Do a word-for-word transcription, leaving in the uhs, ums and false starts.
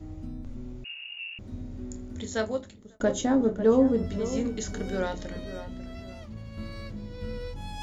При заводке пускача выплевывает бензин из карбюратора.